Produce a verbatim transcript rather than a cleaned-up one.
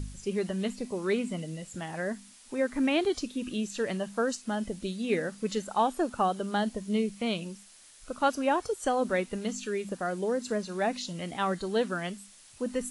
To hear the mystical reason in this matter, we are commanded to keep Easter in the first month of the year, which is also called the month of new things, because we ought to celebrate the mysteries of our Lord's resurrection and our deliverance with the